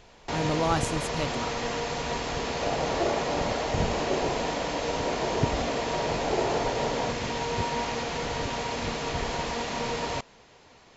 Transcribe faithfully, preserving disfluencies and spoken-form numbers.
I'm a licensed peddler.